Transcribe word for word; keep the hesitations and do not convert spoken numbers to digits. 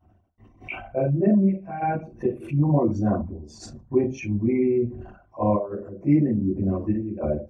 Uh, let me add a few more examples which we are dealing with in our daily life